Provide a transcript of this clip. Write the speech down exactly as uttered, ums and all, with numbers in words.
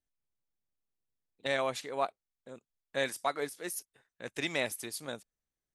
É, eu acho que eu, a- eu- é, eles pagam eles, eles- é trimestre, isso mesmo.